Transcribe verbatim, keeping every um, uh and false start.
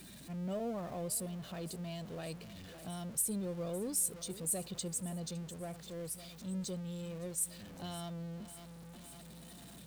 I know are also in high demand, like um, senior roles, chief executives, managing directors, engineers, um,